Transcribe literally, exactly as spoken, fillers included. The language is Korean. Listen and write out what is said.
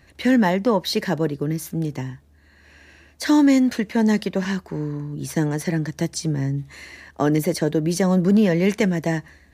별 말도 없이 가버리곤 했습니다. 처음엔 불편하기도 하고 이상한 사람 같았지만 어느새 저도 미장원 문이 열릴 때마다